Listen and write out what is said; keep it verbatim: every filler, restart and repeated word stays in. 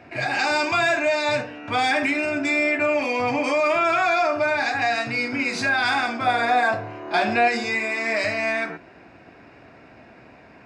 அமரர் பணிந்திடும் நிமிஷாம்ப அன்னையே